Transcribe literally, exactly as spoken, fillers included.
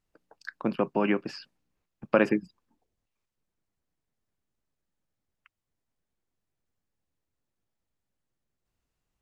con su apoyo, pues me parece.